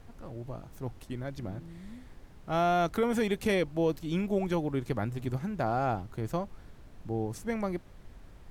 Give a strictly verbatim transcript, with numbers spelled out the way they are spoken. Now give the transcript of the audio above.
약간 오바스럽긴 하지만 음. 아 그러면서 이렇게 뭐 인공적으로 이렇게 만들기도 한다. 그래서 뭐 수백만 개